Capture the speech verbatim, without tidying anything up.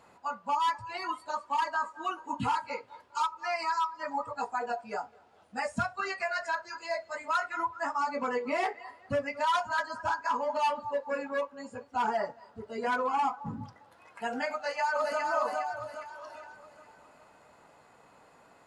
और बांट के उसका फायदा फुल उठा के अपने यहाँ अपने वोटों का फायदा किया। मैं सबको ये कहना चाहती हूँ कि एक परिवार के रूप में हम आगे बढ़ेंगे तो विकास राजस्थान का होगा, उसको कोई रोक नहीं सकता है। तो तैयार हो आप, करने को तैयार हो, तैयार हो।